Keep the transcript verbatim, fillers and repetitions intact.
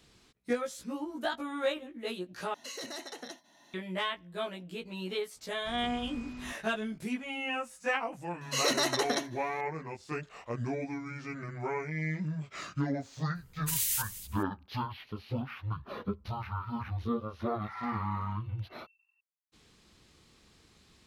You're a smooth operator, lay your car. You're not gonna get me this time. I've been peeping your style for a long while, and I think I know the reason and rhyme. You're a freak, you freak, got a taste for fresh meat, appreciation for the finer things.